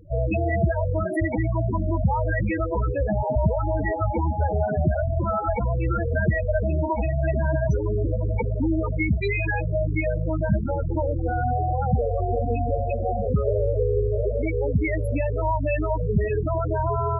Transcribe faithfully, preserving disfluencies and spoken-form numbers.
Mi conciencia no me lo perdona.